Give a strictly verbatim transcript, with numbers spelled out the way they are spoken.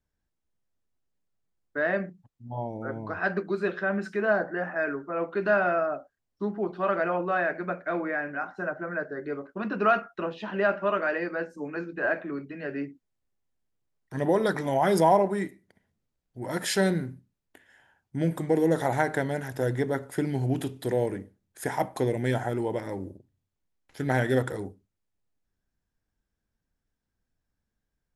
فاهم؟ اه. لحد الجزء الخامس كده هتلاقيه حلو، فلو كده شوفه واتفرج عليه، والله هيعجبك قوي يعني، من احسن الافلام اللي هتعجبك. طب انت دلوقتي ترشح لي إيه اتفرج عليه بس بمناسبه الاكل والدنيا دي؟ انا بقول لك لو عايز عربي واكشن، ممكن برضه اقول لك على حاجه كمان هتعجبك، فيلم هبوط اضطراري، في حبكه دراميه حلوه بقى، وفيلم هيعجبك قوي.